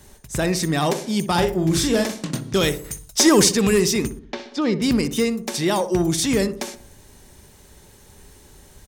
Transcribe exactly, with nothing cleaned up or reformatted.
三十秒一百五十元，对，就是这么任性，最低每天只要五十元。